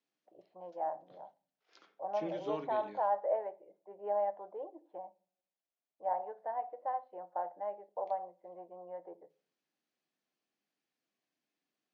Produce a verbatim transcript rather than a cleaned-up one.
İsmi gelmiyor. Onun Çünkü zor yaşam geliyor. tarzı, evet, istediği hayat o değil ki. Yani yoksa herkes her şeyin farkında. Herkes babaannesini de dinliyor deriz.